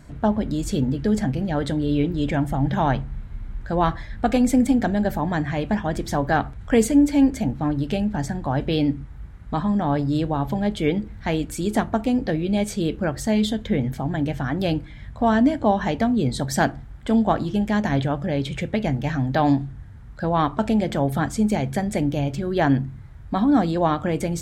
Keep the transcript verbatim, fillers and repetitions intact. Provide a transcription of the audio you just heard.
包括以前亦都曾經有眾議院議長訪台。佢話北京聲稱咁樣嘅訪問係不可接受㗎，佢哋聲稱情況已經發生改變。馬康奈爾話風一轉，係指責北京對於呢一次佩洛西率團訪問嘅反應。佢話呢一個係當然屬實，中國已經加大咗佢哋咄咄逼人嘅行動。佢話北京嘅做法先至係真正嘅挑釁。馬康奈爾話佢哋正